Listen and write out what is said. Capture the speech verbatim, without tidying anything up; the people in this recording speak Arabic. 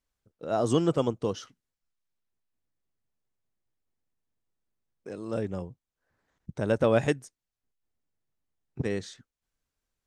اظن تمنتاشر. الله ينور. تلاتة واحد. ماشي.